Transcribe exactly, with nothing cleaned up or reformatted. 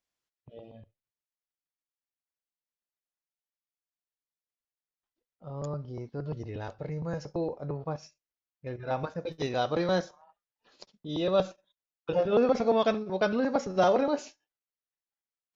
Iya. Oh gitu tuh jadi lapar nih mas. Aku, aduh mas, gara-gara mas aku jadi lapar nih mas. Iya mas. Udah dulu nih mas, aku makan makan dulu nih mas, sahur nih mas.